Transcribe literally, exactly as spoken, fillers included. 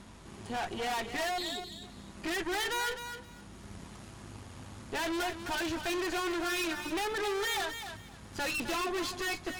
Yeah, good. Good riddance. Then look, close your fingers on the ring. Remember to lift so you don't restrict the